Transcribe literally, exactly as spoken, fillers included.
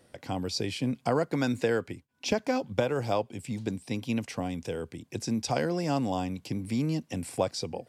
a conversation, I recommend therapy. Check out BetterHelp if you've been thinking of trying therapy. It's entirely online, convenient, and flexible.